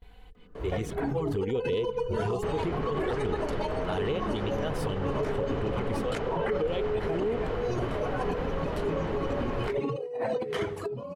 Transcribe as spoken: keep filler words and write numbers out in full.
এই স্কিমৰ জৰিয়তে বৃহস্পতিক তাৰে তিনিটা চন্দ্ৰৰ ফটো তোলাৰ পিছত